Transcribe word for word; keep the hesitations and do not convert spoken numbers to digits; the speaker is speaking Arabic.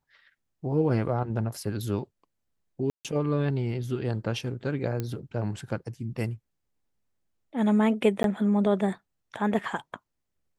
وهو هيبقى عنده نفس الذوق، وإن شاء الله يعني الذوق ينتشر وترجع الذوق بتاع الموسيقى القديم تاني. انا معاك جدا في الموضوع ده، انت عندك حق.